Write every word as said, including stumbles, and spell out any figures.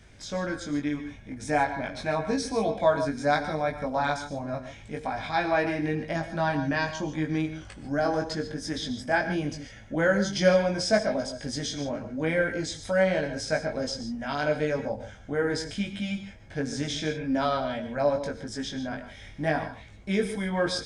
sorted, so we do exact match. Now this little part is exactly like the last formula. If I highlight it in F nine, match will give me relative positions. That means where is Joe in the second list? Position one. Where is Fran in the second list? Not available. Where is Kiki? Position nine, relative position nine. Now, if we were